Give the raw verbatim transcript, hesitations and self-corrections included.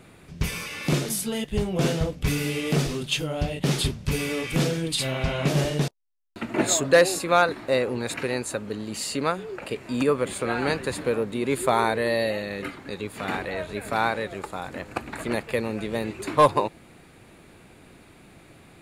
Sleeping when all people try to build their time. Il Sud-Estival è un'esperienza bellissima che io personalmente spero di rifare, rifare, rifare, rifare, fino a che non divento